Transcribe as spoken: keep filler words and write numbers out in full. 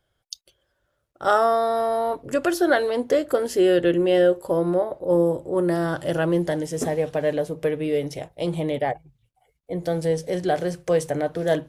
Ah, yo personalmente considero el miedo como o, una herramienta necesaria para la supervivencia en general. Entonces es la respuesta natural